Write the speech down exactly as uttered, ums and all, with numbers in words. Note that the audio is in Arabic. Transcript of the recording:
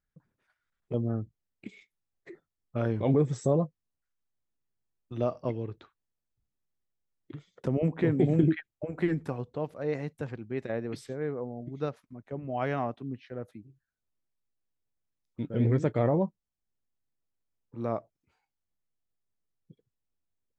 تمام. ايوه. موجودة في الصالة. لا برضه. انت ممكن ممكن ممكن تحطها في اي حته في البيت عادي، بس هي بيبقى موجوده في مكان معين على طول متشاله فيه. المكنسة فاهمني؟ كهرباء. لا.